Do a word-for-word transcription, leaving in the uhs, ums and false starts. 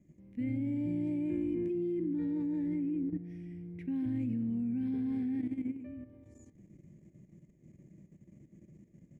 Baby mine, dry your eyes.